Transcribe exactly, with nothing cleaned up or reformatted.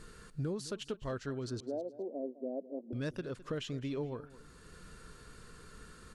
No such departure was as radical as that of the method of crushing the ore.